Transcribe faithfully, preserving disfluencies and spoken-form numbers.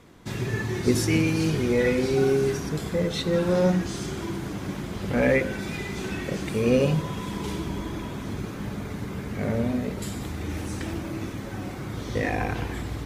You see, here is the pressure. Right. Okay. Alright. Yeah.